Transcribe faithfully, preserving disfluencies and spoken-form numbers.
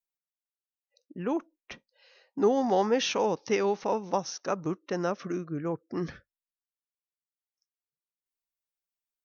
Lort, nå må vi sjå til å få vaska bort denne flugelorten.